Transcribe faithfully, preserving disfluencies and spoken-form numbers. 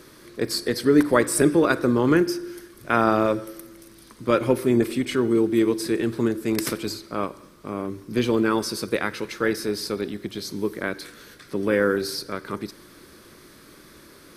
It's, it's really quite simple at the moment, uh, but hopefully in the future we will be able to implement things such as uh, uh, visual analysis of the actual traces so that you could just look at the layers uh, computation.